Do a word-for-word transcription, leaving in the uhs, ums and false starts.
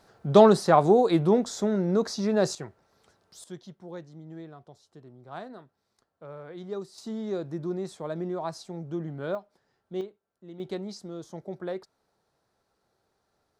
dans le cerveau et donc son oxygénation, ce qui pourrait diminuer l'intensité des migraines. Euh, il y a aussi des données sur l'amélioration de l'humeur, mais les mécanismes sont complexes.